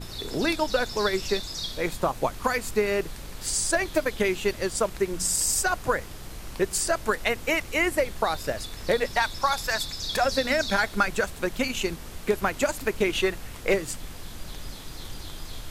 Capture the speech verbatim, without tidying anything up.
A legal declaration based off what Christ did. Sanctification is something separate. It's separate, and it is a process. And it, that process doesn't impact my justification, because my justification is